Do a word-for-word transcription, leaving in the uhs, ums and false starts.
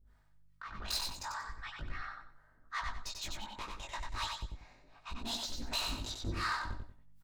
I'm wishing to on right now. I want to join back in the fight and make humanity proud.